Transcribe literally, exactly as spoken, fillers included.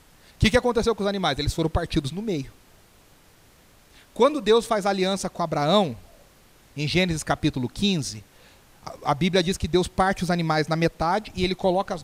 O que, que aconteceu com os animais? Eles foram partidos no meio. Quando Deus faz aliança com Abraão, em Gênesis capítulo quinze, a, a Bíblia diz que Deus parte os animais na metade e ele coloca as